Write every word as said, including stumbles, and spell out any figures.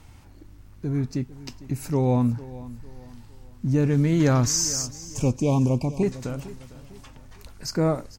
Det utgick ifrån Jeremias trettioandra kapitel. Jag ska